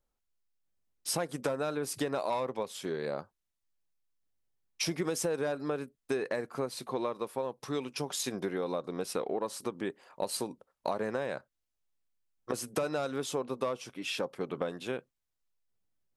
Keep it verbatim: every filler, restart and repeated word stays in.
Sanki Dani Alves gene ağır basıyor ya. Çünkü mesela Real Madrid'de El Clasico'larda falan Puyol'u çok sindiriyorlardı. Mesela orası da bir asıl arena ya. Mesela Dani Alves orada daha çok iş yapıyordu bence.